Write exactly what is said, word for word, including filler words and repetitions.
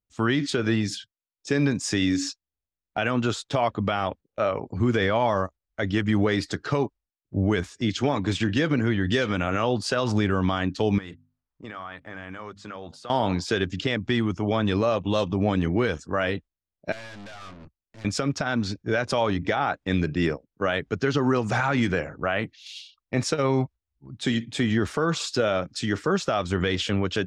for each of these tendencies, I don't just talk about uh, who they are. I give you ways to cope with each one, because you're given who you're given. An old sales leader of mine told me, you know, I, and I know it's an old song, said, if you can't be with the one you love, love the one you're with, right? And um, and sometimes that's all you got in the deal, right? But there's a real value there, right? And so to to your first uh, to your first observation, which I,